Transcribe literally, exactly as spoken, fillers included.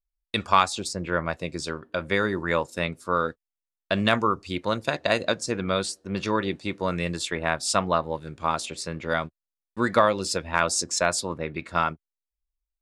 imposter syndrome, I think, is a, a very real thing for a number of people. In fact, I, I'd say the most, the majority of people in the industry have some level of imposter syndrome, regardless of how successful they become.